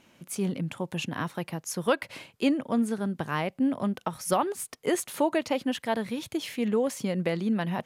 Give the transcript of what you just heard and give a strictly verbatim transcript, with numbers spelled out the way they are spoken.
Ziel im tropischen Afrika zurück in unseren Breiten. Und auch sonst ist vogeltechnisch gerade richtig viel los hier in Berlin. Man hört